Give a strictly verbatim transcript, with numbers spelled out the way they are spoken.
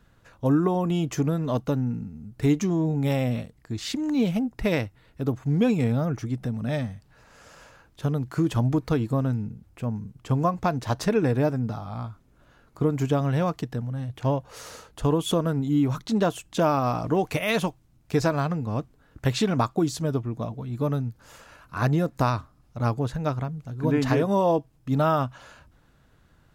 언론이 주는 어떤 대중의 그 심리 행태에도 분명히 영향을 주기 때문에 저는 그 전부터 이거는 좀 전광판 자체를 내려야 된다. 그런 주장을 해왔기 때문에 저, 저로서는 이 확진자 숫자로 계속 계산을 하는 것, 백신을 맞고 있음에도 불구하고 이거는 아니었다라고 생각을 합니다. 그건 자영업이나